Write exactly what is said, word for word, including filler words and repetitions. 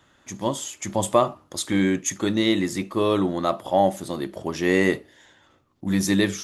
Tu penses? Tu penses pas? Parce que tu connais les écoles où on apprend en faisant des projets, où les élèves